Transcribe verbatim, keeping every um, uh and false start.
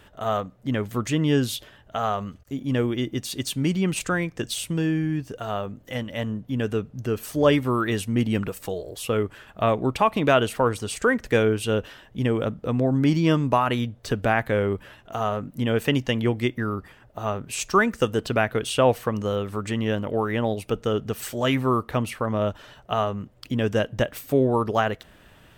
Uh, you know, Virginia's, um, you know, it, it's it's medium strength, it's smooth, uh, and and you know the the flavor is medium to full. So uh, we're talking about, as far as the strength goes, uh, you know, a, a more medium-bodied tobacco. Uh, you know, if anything, you'll get your Uh, strength of the tobacco itself from the Virginia and the Orientals, but the, the flavor comes from a um, you know that that forward latitude.